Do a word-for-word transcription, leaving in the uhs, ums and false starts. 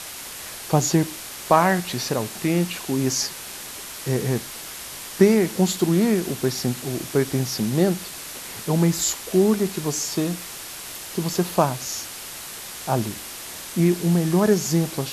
Fazer parte, ser autêntico e esse, é, é, ter, construir o, o pertencimento é uma escolha que você, que você faz ali. E o melhor exemplo,